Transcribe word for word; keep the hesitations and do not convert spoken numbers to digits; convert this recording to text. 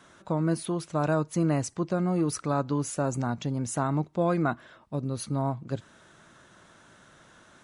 kome su stvaraoci nesputano i u skladu sa značenjem samog pojma, odnosno